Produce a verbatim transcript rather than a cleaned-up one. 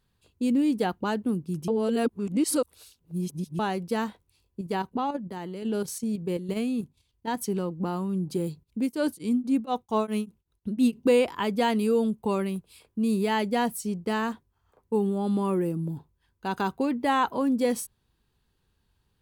Inú Ìjàpá dùn gidi. Àwọ̀lẹ̀kùn níṣò ìdìbò ajá. Ìjàpá ọ̀dàlẹ̀ lọ sí ibẹ̀ lẹ́yìn láti lọ gba oúnjẹ. Ibi tó ti ń díbọ́n kọrin bíi pé ajá ni ó ń kọrin ni ìyá ajá ti dá ohùn ọmọ rẹ̀ mọ̀. Kàkà kó dá oúnjẹ